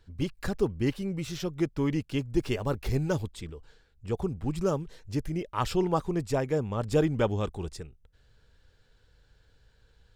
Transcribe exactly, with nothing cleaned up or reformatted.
বিখ্যাত বেকিং বিশেষজ্ঞের তৈরি কেক দেখে আমার ঘেন্না হচ্ছিল, যখন বুঝলাম যে তিনি আসল মাখনের জায়গায় মার্জারিন ব্যবহার করেছেন।